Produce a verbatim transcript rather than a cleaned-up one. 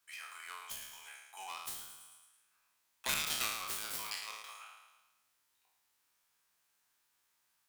ひゃくよんじゅうごねんごがつ、パンチダウンが戦争に勝った。